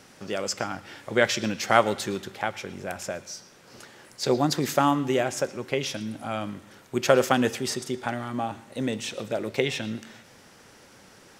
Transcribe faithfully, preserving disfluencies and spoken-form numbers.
of the outer sky are we actually going to travel to to capture these assets? So once we found the asset location, um, we try to find a three sixty panorama image of that location